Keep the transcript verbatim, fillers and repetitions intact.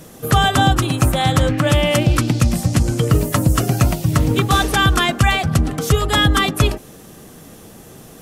Follow me, celebrate. You butter my bread, sugar my tea.